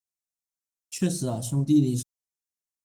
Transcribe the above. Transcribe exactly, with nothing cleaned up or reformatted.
确实啊，兄弟，你